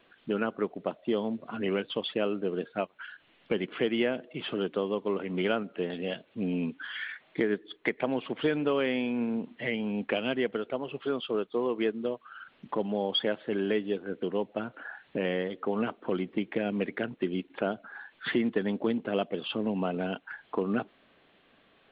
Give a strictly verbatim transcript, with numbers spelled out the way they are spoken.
de una preocupación a nivel social de esa periferia y sobre todo con los inmigrantes que, que estamos sufriendo en, en Canarias, pero estamos sufriendo sobre todo viendo cómo se hacen leyes desde Europa eh, con unas políticas mercantilistas sin tener en cuenta a la persona humana, con unas